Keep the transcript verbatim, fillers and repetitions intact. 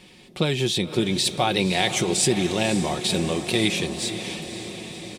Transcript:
Pleasures including spotting actual city landmarks and locations,